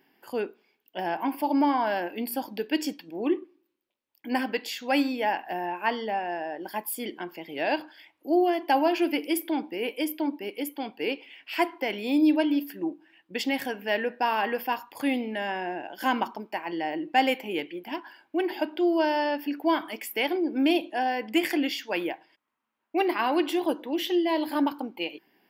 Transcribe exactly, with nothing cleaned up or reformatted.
creux euh, en formant euh, une sorte de petite boule. نهبط شوية على الغسيل inférieur وتوا je vais estomper estomper estomper حتى لين يولي فلو باش ناخذ لو با لو فار برون غامق نتاع الباليت هي بيدها ونحطوه في الكوان اكسترن مي داخل شوية ونعاود جو رتوش الغامق نتاعي.